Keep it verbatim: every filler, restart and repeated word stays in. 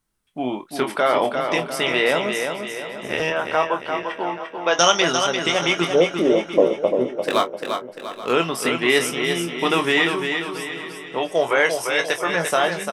Tipo, se eu ficar algum tempo sem ver elas, é, acaba que, tipo, vai dar na mesma, sabe? Tem amigos bons que, sei lá, sei lá, sei lá, anos sem ver, assim, quando eu vejo, eu converso, assim, até por mensagem,